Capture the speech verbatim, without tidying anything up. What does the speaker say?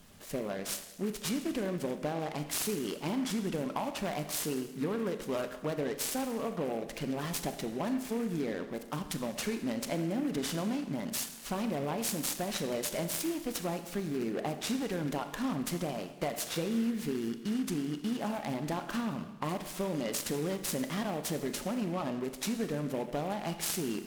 Fillers. With Juvederm Volbella X C and Juvederm Ultra X C, your lip look, whether it's subtle or bold, can last up to one full year with optimal treatment and no additional maintenance. Find a licensed specialist and see if it's right for you at Juvederm dot com today. That's J U V E D E R M dot com. Add fullness to lips and adults over twenty-one with Juvederm Volbella X C